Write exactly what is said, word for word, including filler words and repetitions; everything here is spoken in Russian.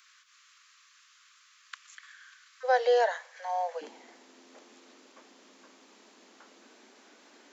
валера новый